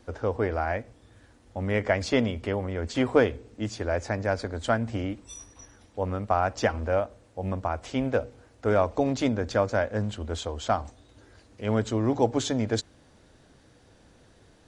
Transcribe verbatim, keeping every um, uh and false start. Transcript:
的特会来。我们也感谢你给我们有机会一起来参加这个专题。我们把讲的，我们把听的，都要恭敬的交在恩主的手上。因为主，如果不是你的